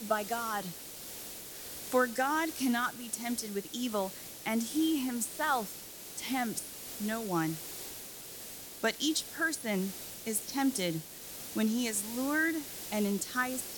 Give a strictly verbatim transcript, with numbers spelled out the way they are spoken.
by God. For God cannot be tempted with evil, and he himself tempts no one. But each person is tempted when he is lured and enticed